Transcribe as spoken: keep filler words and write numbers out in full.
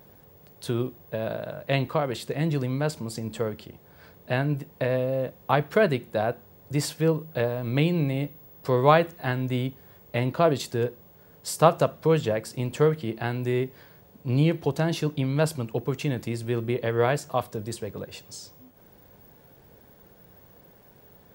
to uh, encourage the angel investments in Turkey. And uh, I predict that this will uh, mainly provide and the encourage the startup projects in Turkey, and the new potential investment opportunities will be arise after these regulations.